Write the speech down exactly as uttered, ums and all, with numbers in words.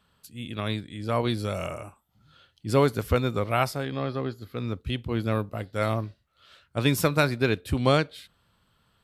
he, you know, he, he's always uh, he's always defended the raza. You know, he's always defended the people. He's never backed down. I think sometimes he did it too much.